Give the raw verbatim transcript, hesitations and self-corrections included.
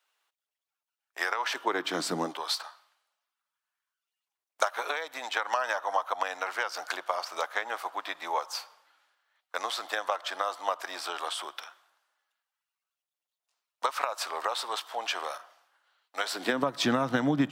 E rău și cu recensământul ăsta. Dacă ăia din Germania, acum că mă enervează în clipa asta, dacă ei ne-au făcut idioți, că nu suntem vaccinați numai treizeci la sută. Bă, fraților, vreau să vă spun ceva. Noi suntem vaccinați mai mult de